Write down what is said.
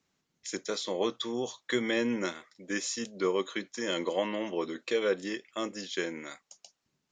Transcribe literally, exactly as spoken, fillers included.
C'est à son retour qu'Eumène décide de recruter un grand nombre de cavaliers indigènes.